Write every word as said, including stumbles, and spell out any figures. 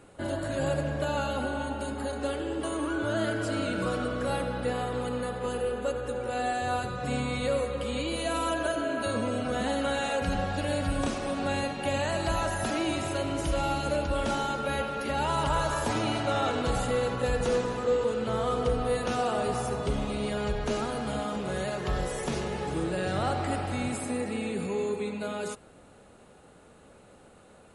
दुख हरता हूँ दुख दंड मैं जीवन काट्या मन पर्वत पे आतियों की आनंद हूँ मैं मैं रुद्र रूप मैं कैलासी संसार बना बैठा हसी नाम से ते जोड़ो नाम मेरा इस दुनिया का नाम है वासी खुले आँख तीसरी हो विनाश।